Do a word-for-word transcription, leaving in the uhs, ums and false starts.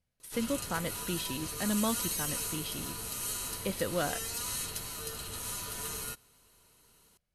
single planet species and a multi-planet species, if it works.